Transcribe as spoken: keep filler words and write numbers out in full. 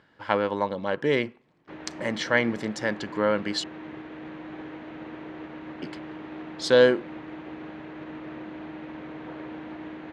however long it might be, and train with intent to grow and be strong. So